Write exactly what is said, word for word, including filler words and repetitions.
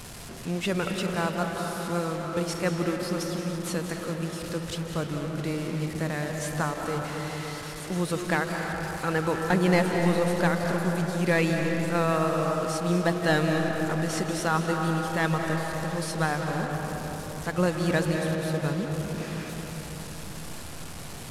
Můžeme očekávat v blízké budoucnosti více takovýchto případů, kdy některé státy v uvozovkách, anebo ani ne v uvozovkách, trochu vydírají uh, svým betem, aby si dosáhli v jiných tématech toho svého, takhle výrazným způsobem?